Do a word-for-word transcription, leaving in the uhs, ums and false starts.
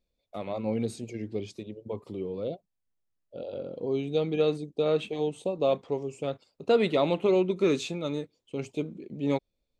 Aman oynasın çocuklar işte gibi bakılıyor olaya. Ee, o yüzden birazcık daha şey olsa daha profesyonel. Tabii ki amatör oldukları için hani sonuçta bir nokta